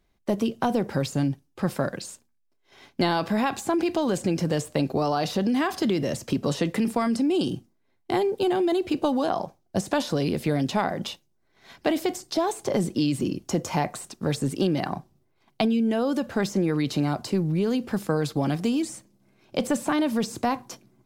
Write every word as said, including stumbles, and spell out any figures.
that the other person prefers. Now, perhaps some people listening to this think, well, I shouldn't have to do this. People should conform to me. And, you know, many people will, especially if you're in charge. But if it's just as easy to text versus email, and you know the person you're reaching out to really prefers one of these, it's a sign of respect